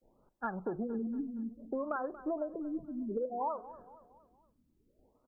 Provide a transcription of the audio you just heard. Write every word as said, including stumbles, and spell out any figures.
อ่านหนังสือที่นี้รู้ไหมเรื่องนี้เป็นนิสัยอยู่แล้ว